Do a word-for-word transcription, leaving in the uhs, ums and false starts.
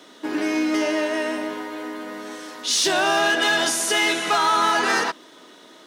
Je ne sais pas le